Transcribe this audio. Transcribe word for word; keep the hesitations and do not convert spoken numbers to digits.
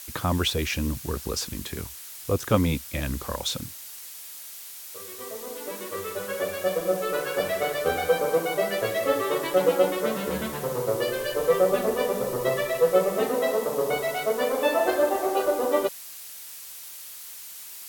a conversation worth listening to. Let's go meet Ann Carlson.